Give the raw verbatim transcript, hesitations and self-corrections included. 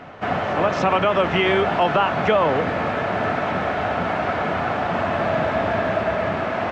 Well, let's have another view of that goal.